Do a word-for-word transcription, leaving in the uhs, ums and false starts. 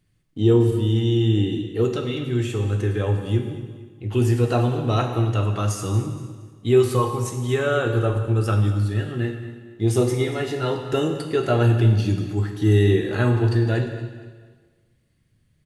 E eu vi. Eu também vi o show na T V ao vivo. Inclusive, eu tava no bar quando tava passando. E eu só conseguia. Eu tava com meus amigos vendo, né? E eu só conseguia imaginar o tanto que eu tava arrependido, porque ah, é uma oportunidade.